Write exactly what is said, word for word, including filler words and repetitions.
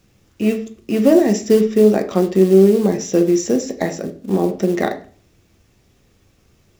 If, even I still feel like continuing my services as a mountain guide.